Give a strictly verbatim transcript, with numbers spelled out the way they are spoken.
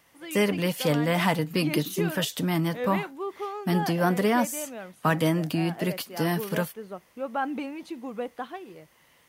Der ble fjellet Herred bygget sin første menighet på. Men du, Andreas, var den Gud brukte for å